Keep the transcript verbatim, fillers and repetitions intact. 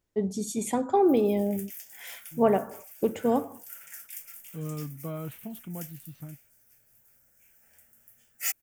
d'ici cinq ans, mais euh, voilà. Et toi? Euh, bah, je pense que moi, d'ici cinq